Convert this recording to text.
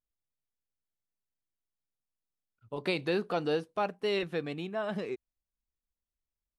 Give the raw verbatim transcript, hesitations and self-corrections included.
Ok, entonces cuando es parte femenina,